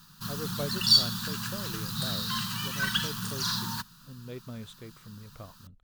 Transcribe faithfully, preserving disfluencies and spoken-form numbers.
I was by this time so thoroughly embarrassed that I fled cold feet and made my escape from the apartment.